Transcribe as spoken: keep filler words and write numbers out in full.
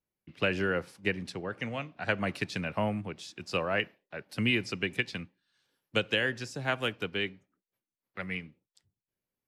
pleasure of getting to work in one. I have my kitchen at home, which it's all right. I, to me, it's a big kitchen. But there, just to have like the big, I mean,